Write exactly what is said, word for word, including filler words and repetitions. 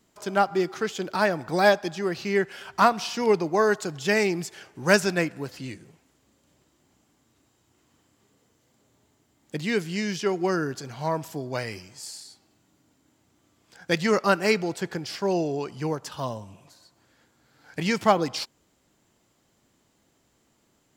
to not be a Christian, I am glad that you are here. I'm sure the words of James resonate with you. That you have used your words in harmful ways. That you are unable to control your tongues. And you've probably tried